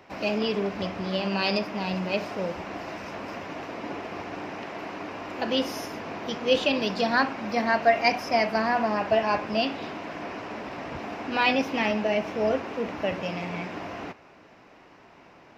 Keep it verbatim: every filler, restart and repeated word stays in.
पहली रूट निकली है माइनस नाइन बाई फोर। अब इस इक्वेशन में जहाँ जहाँ पर x है वहाँ वहाँ पर आपने minus nine by four put कर देना है।